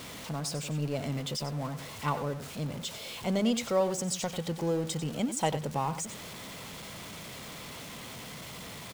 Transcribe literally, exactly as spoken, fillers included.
and our social media image is our more outward image. And then each girl was instructed to glue to the inside of the box